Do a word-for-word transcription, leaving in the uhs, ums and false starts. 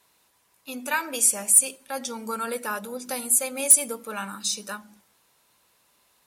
Entrambi i sessi raggiungono l'età adulta in sei mesi dopo la nascita.